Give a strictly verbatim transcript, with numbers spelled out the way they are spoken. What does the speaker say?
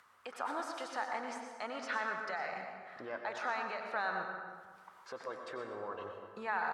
It's almost just at any any time of day. Yeah. I try and get from... So it's like two in the morning. Yeah.